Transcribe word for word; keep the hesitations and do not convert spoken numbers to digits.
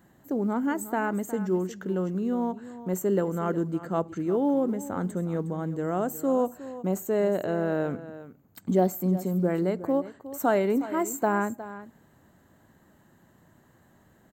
اونها هستن، مثل جورج کلونی و مثل لئوناردو دیکاپریو، مثل آنتونیو باندراس و مثل جاستین تیمبرلیک و سایرین هستن.